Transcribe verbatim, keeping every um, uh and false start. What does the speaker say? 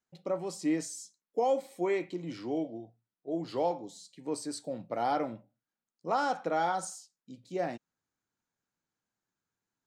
para vocês, qual foi aquele jogo ou jogos que vocês compraram lá atrás e que ainda